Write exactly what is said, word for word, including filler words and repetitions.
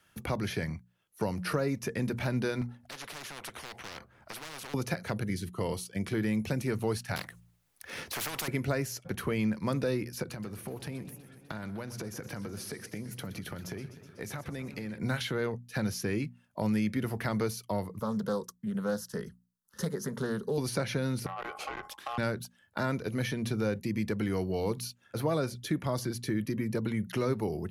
publishing, from trade to independent, educational to corporate, as well as all the tech companies, of course, including plenty of voice tech. So it's all taking place between Monday, September the fourteenth and Wednesday, September the sixteenth, twenty twenty. It's happening in Nashville, Tennessee, on the beautiful campus of Vanderbilt University. Tickets include all the sessions, notes, and admission to the D B W Awards, as well as two passes to D B W Global, which